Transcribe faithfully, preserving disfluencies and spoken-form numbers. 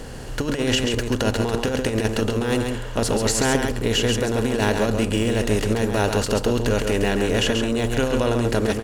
Tud és mit kutat ma a történettudomány az ország és részben a világ addigi életét megváltoztató történelmi eseményekről, valamint a